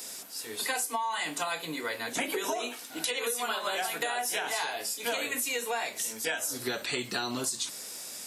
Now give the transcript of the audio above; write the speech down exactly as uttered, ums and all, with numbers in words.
Seriously. Look how small I am talking to you right now. Do you really? You can't even see my legs like that? Yes. yes. You can't really. even see his legs. Yes. We've got paid downloads.